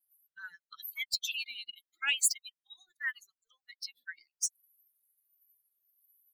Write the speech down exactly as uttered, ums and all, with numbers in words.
uh, authenticated and priced, I mean, all of that is a little bit different.